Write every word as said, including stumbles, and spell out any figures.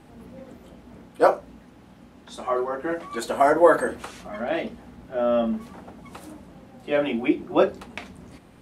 Yep. Just a hard worker? Just a hard worker. All right. Um, do you have any weak, what